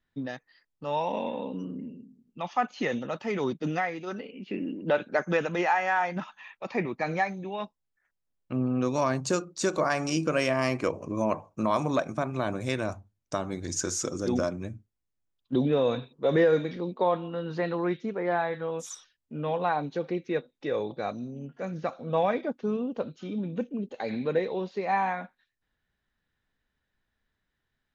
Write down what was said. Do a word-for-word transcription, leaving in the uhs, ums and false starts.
Là nó nó phát triển và nó thay đổi từng ngày luôn ấy chứ, đặc, đặc biệt là bây giờ a i nó nó thay đổi càng nhanh đúng không? Ừ, đúng rồi, trước trước có ai nghĩ con a i kiểu gọt nói một lệnh văn làm được hết à? Toàn mình phải sửa sửa dần Đúng, dần đấy. đúng rồi. Và bây giờ mấy cái con generative a i nó nó làm cho cái việc kiểu cả các giọng nói các thứ, thậm chí mình vứt ảnh vào đấy, ô xê a